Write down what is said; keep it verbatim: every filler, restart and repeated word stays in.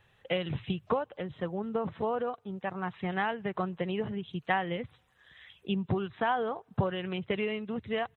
el FICOT, el segundo Foro Internacional de Contenidos Digitales, impulsado por el Ministerio de Industria